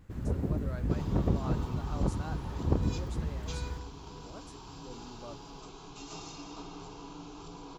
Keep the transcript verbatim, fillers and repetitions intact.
to whether I might lodge in the house that night, to which they answered, "What? Will you love me?"